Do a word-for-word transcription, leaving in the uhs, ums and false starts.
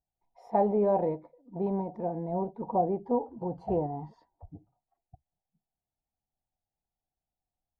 Zaldi horrek bi metro neurtuko ditu, gutxienez.